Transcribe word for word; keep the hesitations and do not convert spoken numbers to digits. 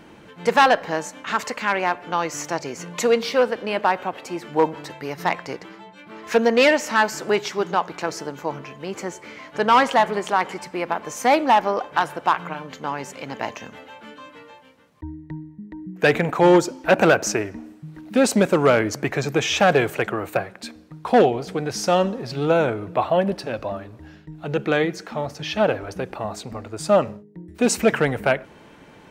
Developers have to carry out noise studies to ensure that nearby properties won't be affected. From the nearest house, which would not be closer than four hundred metres, the noise level is likely to be about the same level as the background noise in a bedroom. They can cause epilepsy. This myth arose because of the shadow flicker effect, caused when the sun is low behind the turbine and the blades cast a shadow as they pass in front of the sun. This flickering effect